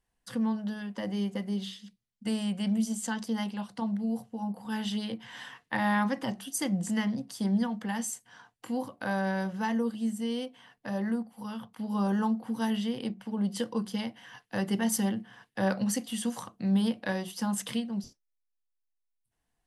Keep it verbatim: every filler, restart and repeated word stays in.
Instruments de t'as des t'as des ch des des musiciens qui viennent avec leurs tambours pour encourager. Heu, en fait, tu as toute cette dynamique qui est mis en place pour, heu, valoriser, heu, le coureur, pour, heu, l'encourager et pour lui dire: «OK, heu, tu es pas seul, heu, on sait que tu souffres, mais heu, tu t'es inscrit donc